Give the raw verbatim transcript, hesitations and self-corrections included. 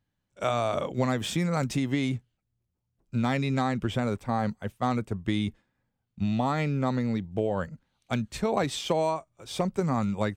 uh, when I've seen it on T V, ninety-nine percent of the time, I found it to be mind-numbingly boring until I saw something on like